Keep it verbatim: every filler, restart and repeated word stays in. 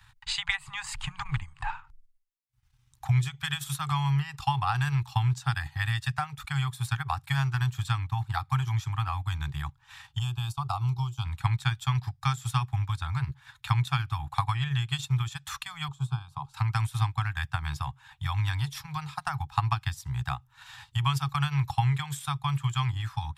씨비에스 뉴스 김동빈입니다. 공직비리 수사 경험이 더 많은 검찰에 엘에이치 땅 투기 의혹 수사를 맡겨야 한다는 주장도 야권의 중심으로 나오고 있는데요. 이에 대해서 남구준 경찰청 국가수사본부장은 경찰도 과거 일, 이 기 신도시 투기 의혹 수사에서 상당수 성과를 냈다면서 역량이 충분하다고 반박했습니다. 이번 사건은 검경 수사권 조정 이후